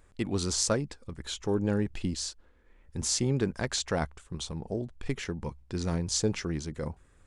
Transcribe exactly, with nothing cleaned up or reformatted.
It was a sight of extraordinary peace, and seemed an extract from some old picture book designed centuries ago.